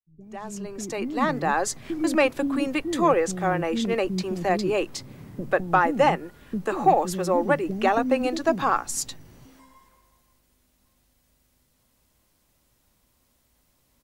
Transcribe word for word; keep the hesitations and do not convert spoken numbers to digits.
Dazzling state landau's was made for Queen Victoria's coronation in eighteen thirty-eight, but by then the horse was already galloping into the past.